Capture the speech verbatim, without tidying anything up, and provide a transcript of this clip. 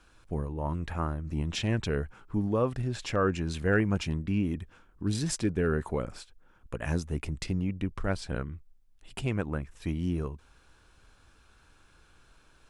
For a long time the enchanter, who loved his charges very much indeed, resisted their request, but as they continued to press him, he came at length to yield.